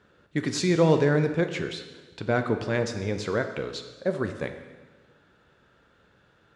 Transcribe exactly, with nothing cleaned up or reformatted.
You could see it all there in the pictures. Tobacco plants and the insurrectos. Everything.